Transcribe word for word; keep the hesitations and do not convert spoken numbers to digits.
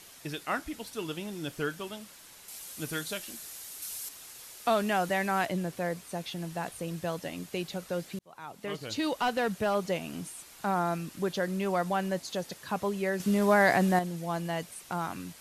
Is it? Aren't people still living in the third building? In the third section? Oh, no, they're not in the third section of that same building. They took those people out. There's okay. two other buildings, um, which are newer. One that's just a couple years newer, and then one that's um,